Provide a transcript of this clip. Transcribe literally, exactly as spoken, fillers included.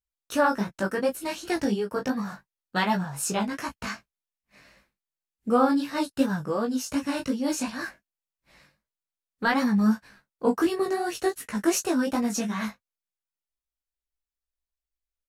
今日が特別な日だということもわらわは知らなかった。郷に入っては郷に従えと言うじゃろ。わらわも贈り物を一つ隠しておいたのじゃが。